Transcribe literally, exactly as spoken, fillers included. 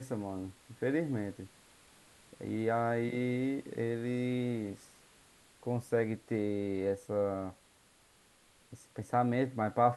essa, mano. Infelizmente. E aí eles conseguem ter essa, esse pensamento mais pra